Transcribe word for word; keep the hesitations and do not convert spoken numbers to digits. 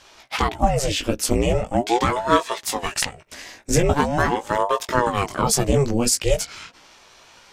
statt unsichere zu nehmen und die dann häufig zu wechseln. Simran Mal verarbeitet außerdem, wo es geht,